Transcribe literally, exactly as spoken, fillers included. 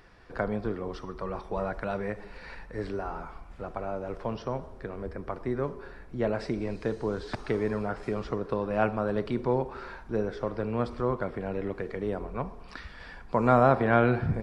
Y luego, sobre todo, la jugada clave es la, la parada de Alfonso, que nos mete en partido, y a la siguiente, pues que viene una acción sobre todo de alma del equipo, de desorden nuestro, que al final es lo que queríamos, ¿no? Pues nada, al final